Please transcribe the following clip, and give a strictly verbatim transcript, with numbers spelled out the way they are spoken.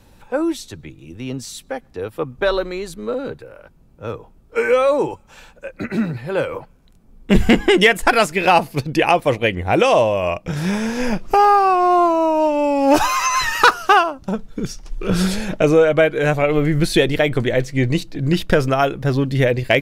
Supposed to be the inspector for Bellamy's murder. Oh. Oh! Hello. Jetzt hat er's gerafft. Die Arme verschrecken. Hallo! Also, er meint, er fragt immer, wie bist du ja nicht reinkommen? Die einzige nicht, nicht Personal, Person, die hier nicht reinkommt.